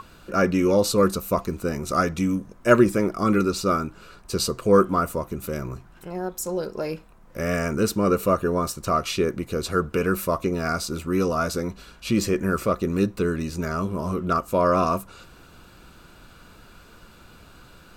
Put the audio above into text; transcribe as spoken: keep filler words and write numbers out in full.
I do all sorts of fucking things. I do everything under the sun to support my fucking family. Yeah, absolutely. And this motherfucker wants to talk shit because her bitter fucking ass is realizing she's hitting her fucking mid-thirties now, not far off.